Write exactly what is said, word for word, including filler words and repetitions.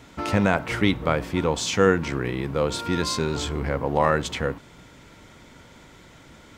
Cannot treat by fetal surgery those fetuses who have a large territory.